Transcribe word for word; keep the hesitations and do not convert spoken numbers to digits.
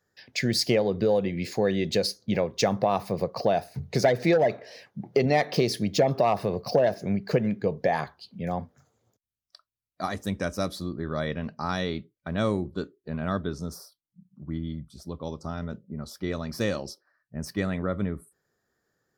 true scalability before you just, you know, jump off of a cliff. Because I feel like in that case, we jumped off of a cliff and we couldn't go back, you know? I think that's absolutely right. And I, I know that in, in our business, we just look all the time at, you know, scaling sales and scaling revenue